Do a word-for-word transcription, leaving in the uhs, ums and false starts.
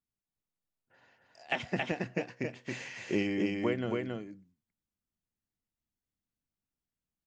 Eh, Eh, bueno, bueno,